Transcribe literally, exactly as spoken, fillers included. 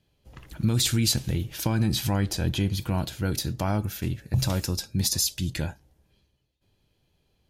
Most recently, finance writer James Grant wrote a biography entitled Mister Speaker.